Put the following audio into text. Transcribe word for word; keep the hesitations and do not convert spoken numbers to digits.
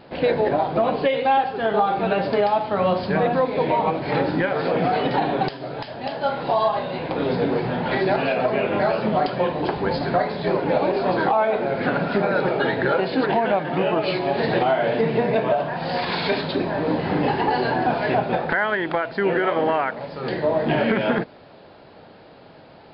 Cable. Don't say faster, Lock, unless they offer us. Yeah. They broke the law. Yes. That's the ball, I think. Alright. This is going on bloopers. Alright. Apparently you bought too good of a lock.